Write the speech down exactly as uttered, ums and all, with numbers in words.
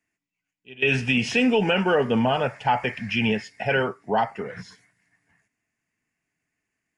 It is the single member of the monotypic genus Heteropterus.